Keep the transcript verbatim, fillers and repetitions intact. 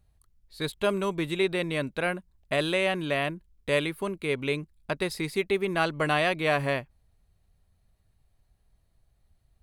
System ਨੂੰ ਬਿਜਲੀ ਦੇ ਨਿਯੰਤਰਣ, L A N line, telephone cabling ਅਤੇ ਸੀ ਸੀ ਟੀ ਵੀ ਨਾਲ ਬਣਾਇਆ ਗਿਆ ਹੈ।